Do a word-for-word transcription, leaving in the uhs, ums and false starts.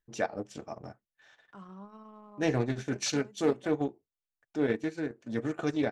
假的脂肪的。哦，那种就是吃最最后，对，就是也不是科技感，